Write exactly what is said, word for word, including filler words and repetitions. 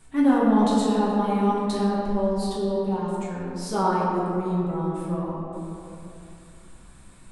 And I wanted to have my young tadpoles to look after, sighed the green-brown frog.